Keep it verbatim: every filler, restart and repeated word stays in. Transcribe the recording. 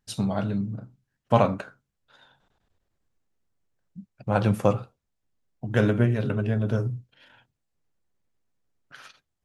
اسمه معلم فرج. معلم فرج، والجلابية اللي مليانة دم.